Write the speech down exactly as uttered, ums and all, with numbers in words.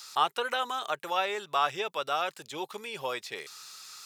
આંતરડામાં અટવાયેલ બાહ્ય પદાર્થ જોખમી હોય છે.